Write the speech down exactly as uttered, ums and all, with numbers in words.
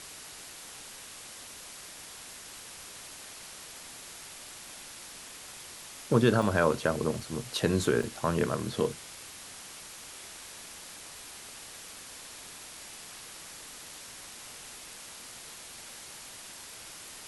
我记得他们还有加过那种什么潜水，好像也蛮不错的。